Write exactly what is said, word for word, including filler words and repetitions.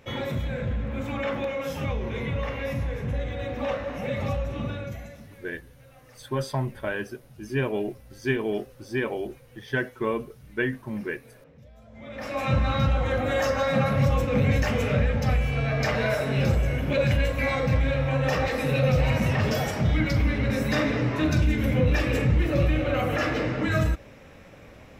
soixante-treize zéro zéro zéro Jacob Belcombette.